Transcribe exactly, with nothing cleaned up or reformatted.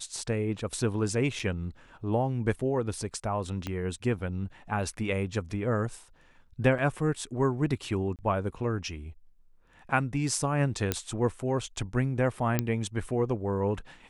stage of civilization, long before the six thousand years given as the age of the earth, their efforts were ridiculed by the clergy. And these scientists were forced to bring their findings before the world